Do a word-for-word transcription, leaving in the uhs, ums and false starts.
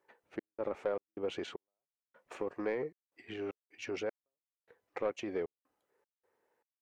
fill de Rafael Vives i Solà, forner, i Josepa Roig i Déu.